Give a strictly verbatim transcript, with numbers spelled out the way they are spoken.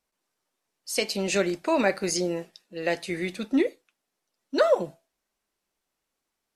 C'est une jolie peau, ma cousine ; l'as-tu vue toute nue ? Non !